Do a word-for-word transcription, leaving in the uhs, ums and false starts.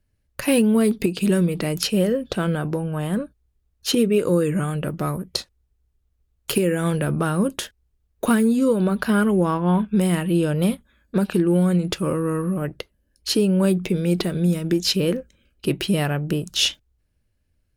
Ka ing'wec pi kilomita acel taun abongwen, ci ibio i roundabout. Ki roundabout, kwany yo ma kato woko me aryone ma kilwongo ni Tororo Road ci ing'wec pi mita mia abicel ki pyera abic.